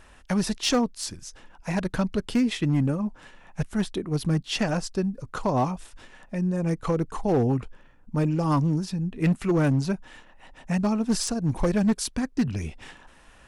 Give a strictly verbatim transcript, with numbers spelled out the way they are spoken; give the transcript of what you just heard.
I was at Schultz's. I had a complication, you know. At first it was my chest and a cough, and then I caught a cold, my lungs and influenza, and all of a sudden, quite unexpectedly,